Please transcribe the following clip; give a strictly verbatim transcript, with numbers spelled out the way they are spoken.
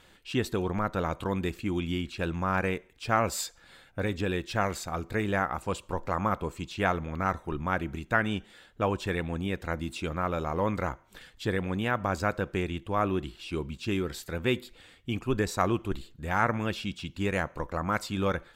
și este urmată la tron de fiul ei cel mare, Charles. Regele Charles al treilea a fost proclamat oficial monarhul Marii Britanii la o ceremonie tradițională la Londra. Ceremonia, bazată pe ritualuri și obiceiuri străvechi, include saluturi de armă și citirea proclamațiilor